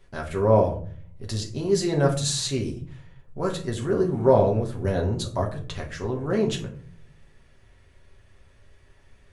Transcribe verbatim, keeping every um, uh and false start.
After all, it is easy enough to see what is really wrong with Wren's architectural arrangement.